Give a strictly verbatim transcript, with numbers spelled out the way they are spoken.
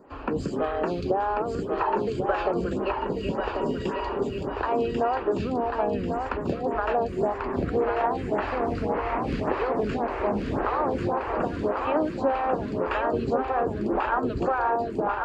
Slide down, I know the woman in my life that you like the always talking about the future, not even present. I'm the prize.